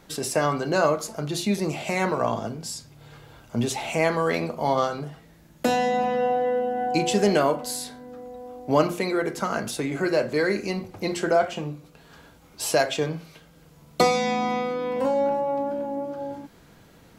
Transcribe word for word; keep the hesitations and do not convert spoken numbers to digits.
To sound the notes, I'm just using hammer-ons. I'm just hammering on each of the notes one finger at a time. So you heard that very in introduction section.